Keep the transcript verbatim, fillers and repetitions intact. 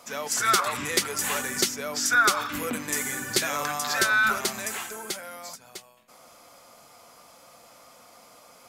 Self, self. Niggas for they self. Self. Put a nigga in jail. Put a nigga through hell.